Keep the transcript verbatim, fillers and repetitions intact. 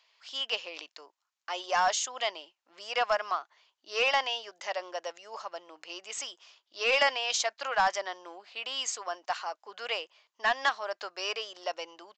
ಹೀಗೆ ಹೇಳಿತು. ಅಯ್ಯ ಶೂರನೇ, ವೀರವರ್ಮ, ಏಳನೇ ಯುದ್ಧರಂಗದ ವ್ಯೂಹವನ್ನು ಭೇದಿಸಿ ಏಳನೇ ಶತ್ರುರಾಜನನ್ನು ಹಿಡಿಯಿಸುವಂತಹ ಕುದುರೆ ನನ್ನ ಹೊರತು ಬೇರೆ ಇಲ್ಲವೆಂದು